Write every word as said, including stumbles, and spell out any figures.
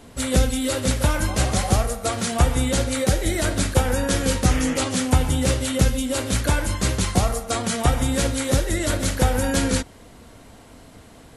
Ali Ali kar, hardam Ali Ali Ali Ali kar, dam dam Ali Ali Ali Ali kar, hardam Ali Ali Ali Ali kar.